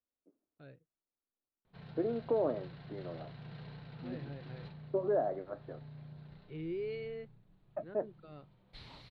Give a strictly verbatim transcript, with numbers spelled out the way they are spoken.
はい。プリン公園っていうのがはいはいはい。いっこぐらいありますよ。ええー、なんか、